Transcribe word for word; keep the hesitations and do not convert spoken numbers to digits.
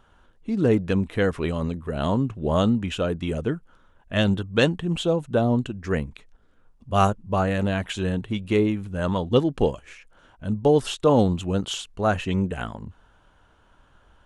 He laid them carefully on the ground, one beside the other, and bent himself down to drink. But by an accident he gave them a little push, and both stones went splashing down.